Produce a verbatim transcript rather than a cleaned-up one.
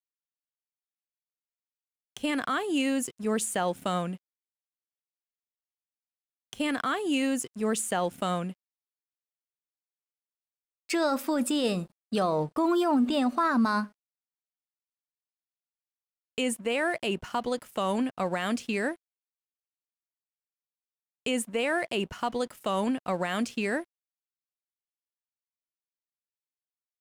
Can I use your cell phone? Can I use your cell phone? 这附近有公用电话吗？ Is there a public phone around here? Is there a public phone around here?